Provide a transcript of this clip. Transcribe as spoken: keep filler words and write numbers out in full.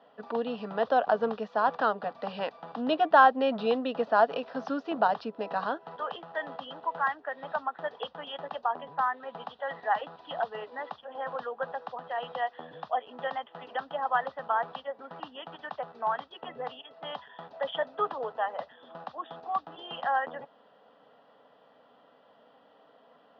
पूरी हिम्मत और अज़म के साथ काम करते हैं। निगहदाद ने जे एन बी के साथ एक खुसूसी बातचीत में कहा, तो इस तंजीम को कायम करने का मकसद एक तो ये था कि पाकिस्तान में डिजिटल राइट्स की अवेयरनेस जो है वो लोगों तक पहुंचाई जाए और इंटरनेट फ्रीडम के हवाले से बात की जाए। दूसरी ये कि जो टेक्नोलॉजी के जरिए से तशद्दुद होता है उसको भी जो